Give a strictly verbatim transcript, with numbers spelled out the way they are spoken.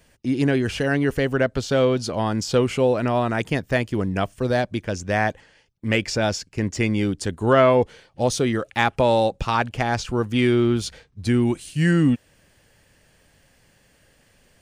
you know, you're sharing your favorite episodes on social and all, and I can't thank you enough for that, because that makes us continue to grow. Also, your Apple podcast reviews do huge